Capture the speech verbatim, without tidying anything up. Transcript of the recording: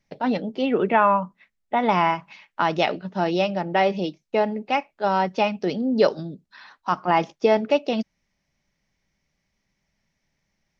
có những cái rủi ro. Đó là ờ, dạo thời gian gần đây thì trên các ờ, trang tuyển dụng hoặc là trên các trang